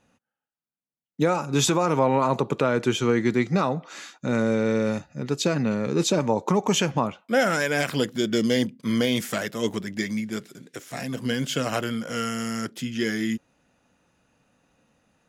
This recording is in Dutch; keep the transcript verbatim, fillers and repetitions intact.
Ja, dus er waren wel een aantal partijen tussen waar ik denk, nou, uh, dat, zijn, uh, dat zijn wel knokkers, zeg maar. Nou ja, en eigenlijk de, de main, main feit ook, want ik denk niet dat weinig mensen hadden uh, T J